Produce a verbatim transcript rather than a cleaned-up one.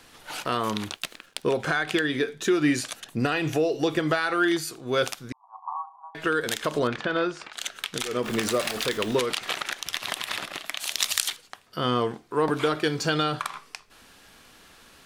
um, little pack here. You get two of these nine volt looking batteries with the connector and a couple antennas. I'm going to open these up and we'll take a look. Uh, rubber duck antenna.